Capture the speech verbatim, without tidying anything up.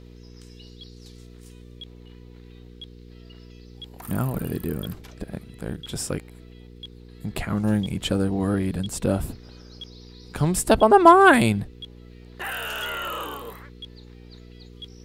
Now what are they doing? Dang, they're just like encountering each other worried and stuff. Come step on the mine!